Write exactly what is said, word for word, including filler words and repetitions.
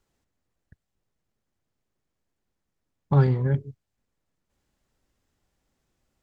Aynen öyle.